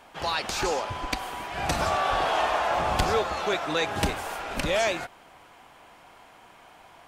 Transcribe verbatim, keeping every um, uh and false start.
By Choi. Real quick leg kick. Yeah, he's